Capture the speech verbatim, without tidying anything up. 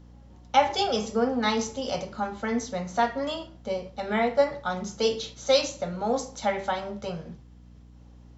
Everything is going nicely at the conference when suddenly the American on stage says the most terrifying thing.